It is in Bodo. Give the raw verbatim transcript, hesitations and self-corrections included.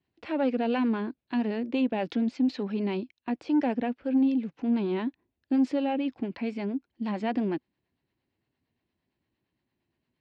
थाबायग्रा लामा आरो दैबाज्रुमसिम सौहैनाय आथिं गाग्राफोरनि लुफुंनाया ओनसोलारि खुंथायजों लाजादोंमोन।